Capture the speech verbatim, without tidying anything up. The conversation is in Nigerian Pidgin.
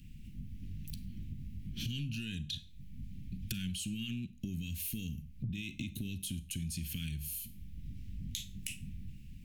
Hundred times one over four dey equal to twenty-five.